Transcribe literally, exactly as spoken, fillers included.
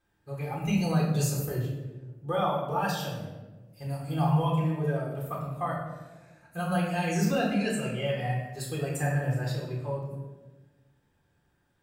Okay, I'm thinking like just a fridge. Bro, blast chilling. And, uh, you know, I'm walking in with a, with a fucking cart. And I'm like, nah, is this what I think it is? Like, yeah, man. Just wait like ten minutes. That shit will be cold.